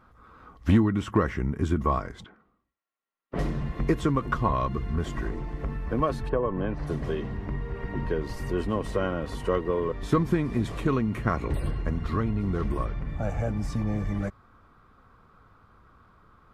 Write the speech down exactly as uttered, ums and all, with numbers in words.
Viewer discretion is advised. It's a macabre mystery. They must kill him instantly, because there's no sign of struggle. Something is killing cattle and draining their blood. I hadn't seen anything like